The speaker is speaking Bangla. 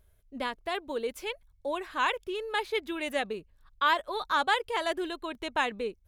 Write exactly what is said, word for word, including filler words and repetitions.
ডাক্তার বলেছেন ওর হাড় তিন মাসে জুড়ে যাবে আর ও আবার খেলাধুলো করতে পারবে।